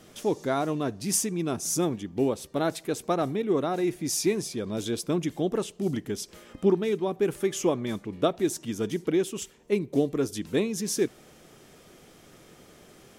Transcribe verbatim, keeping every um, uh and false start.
focaram na disseminação de boas práticas para melhorar a eficiência na gestão de compras públicas, por meio do aperfeiçoamento da pesquisa de preços em compras de bens e serviços.